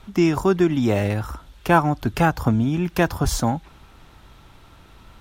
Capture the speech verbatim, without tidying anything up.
Des Redelières, quarante-quatre mille quatre cents